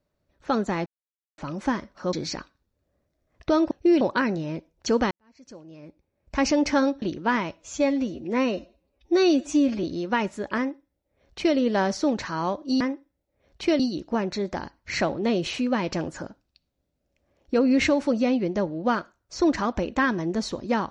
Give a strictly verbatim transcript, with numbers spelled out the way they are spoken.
放在防范和治上。端古玉统二年九百八十九年，他声称里外先里内，内既里外自安，确立了宋朝一安确立以贯之的守内虚外政策。由于收复燕云的无望，宋朝北大门的索要